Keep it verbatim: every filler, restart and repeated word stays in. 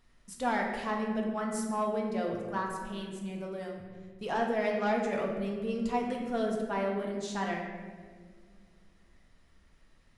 It's dark, having but one small window with glass panes near the loom, the other and larger opening being tightly closed by a wooden shutter.